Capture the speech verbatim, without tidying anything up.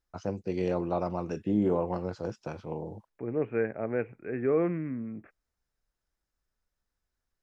a gente que hablara mal de ti o alguna cosa de estas? O... Pues no sé, a ver, eh, yo mm,